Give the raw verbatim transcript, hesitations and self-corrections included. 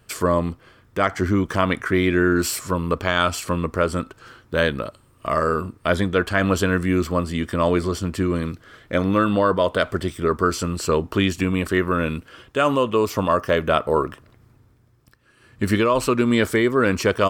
from Doctor Who comic creators from the past, from the present, that are, I think they're timeless interviews, ones that you can always listen to and, and learn more about that particular person. So please do me a favor and download those from archive dot org. If you could also do me a favor and check out